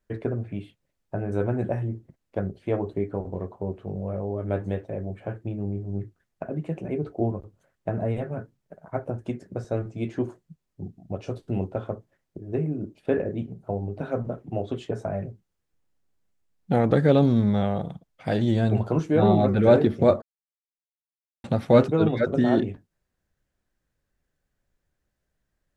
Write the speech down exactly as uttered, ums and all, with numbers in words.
غير كده مفيش. يعني زمان الأهلي كان فيه أبو تريكة وبركات و- وعماد متعب ومش عارف مين ومين ومين. لا دي كانت لعيبة كورة. يعني أيامها حتى تيجي مثلا تيجي تشوف ماتشات المنتخب، ازاي الفرقة دي أو المنتخب ده ما وصلش كأس عالم. آه، ده كلام آه، حقيقي وما يعني. كانوش بياخدوا احنا دلوقتي مرتبات في يعني، وقت احنا في ما وقت كانوش بياخدوا مرتبات دلوقتي. عالية.